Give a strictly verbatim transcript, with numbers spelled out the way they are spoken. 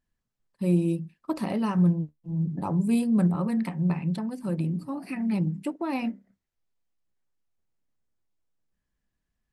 thì có thể là mình động viên, mình ở bên cạnh bạn trong cái thời điểm khó khăn này một chút đó em.